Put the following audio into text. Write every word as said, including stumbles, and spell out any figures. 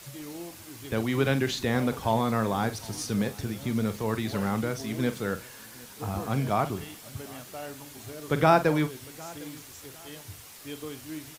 that we would understand the call on our lives to submit to the human authorities around us, even if they're uh, ungodly. But God, that we